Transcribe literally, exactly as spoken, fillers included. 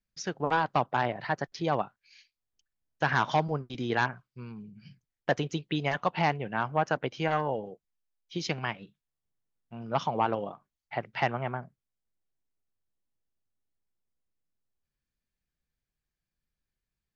รู้สึกว่าต่อไปอ่ะถ้าจะเที่ยวอ่ะจะหาข้อมูลดีๆละอืมแต่จริงๆปีเนี้ยก็แพลนอยู่นะว่าจะไปเที่ยวที่เชียงใหม่อืมแล้วของวาโลอ่ะแพลนแพลนว่าไงบ้าง